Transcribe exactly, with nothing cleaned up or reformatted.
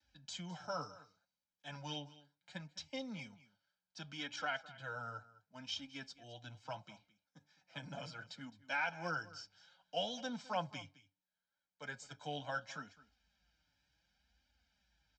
to her and will continue to be attracted to her when she gets old and frumpy. And those are two bad words, old and frumpy, but it's the cold hard truth.